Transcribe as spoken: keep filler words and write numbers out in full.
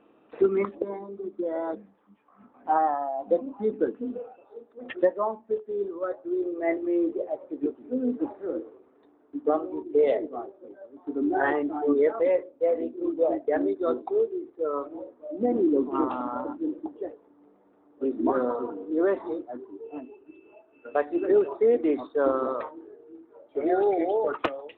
to maintain the, uh, the people. The wrong people who are doing man-made activities from the air. And to affect their damage also is uh, many uh, is uh, erratic. But if you see this, uh,